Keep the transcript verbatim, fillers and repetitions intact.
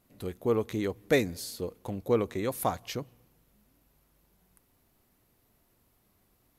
e quello che io penso con quello che io faccio,